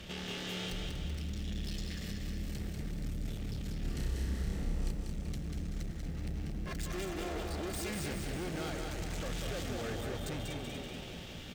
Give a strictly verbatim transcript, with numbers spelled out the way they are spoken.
Extreme Rules New Season, New Night, starts February fifteenth.